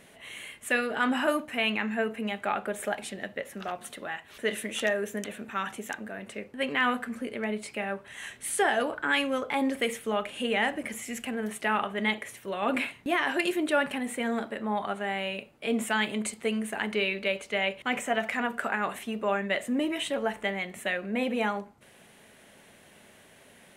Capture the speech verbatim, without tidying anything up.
So I'm hoping, I'm hoping I've got a good selection of bits and bobs to wear for the different shows and the different parties that I'm going to. I think now we're completely ready to go. So I will end this vlog here because this is kind of the start of the next vlog. Yeah, I hope you've enjoyed kind of seeing a little bit more of a insight into things that I do day to day. Like I said, I've kind of cut out a few boring bits and maybe I should have left them in, so maybe I'll